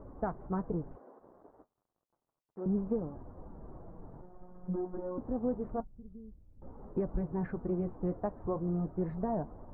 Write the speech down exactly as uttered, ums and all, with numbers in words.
Так, смотри. Что не сделала? Ты проводишь вас, Сергей? Я произношу приветствие так, словно не утверждаю,